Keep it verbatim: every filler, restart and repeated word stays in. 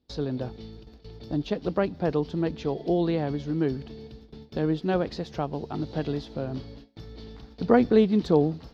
cylinder. Then check the brake pedal to make sure all the air is removed. There is no excess travel and the pedal is firm. The brake bleeding tool